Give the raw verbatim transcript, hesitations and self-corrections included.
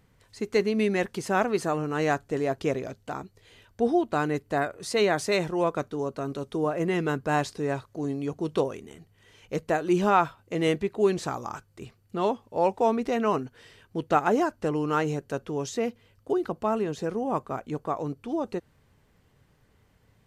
Sitten nimimerkki Sarvisalon ajattelija kirjoittaa. Puhutaan, että se ja se ruokatuotanto tuo enemmän päästöjä kuin joku toinen. Että liha enempi kuin salaatti. No, olkoon miten on. Mutta ajatteluun aihetta tuo se, kuinka paljon se ruoka, joka on tuotettu,